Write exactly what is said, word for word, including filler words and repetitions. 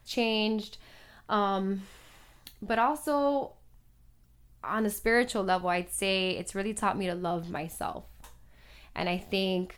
changed. Um, but also on a spiritual level, I'd say it's really taught me to love myself. And I think